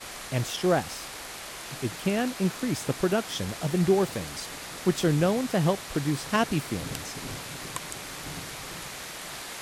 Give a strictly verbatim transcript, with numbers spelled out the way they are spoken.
and stress. It can increase the production of endorphins, which are known to help produce happy feelings.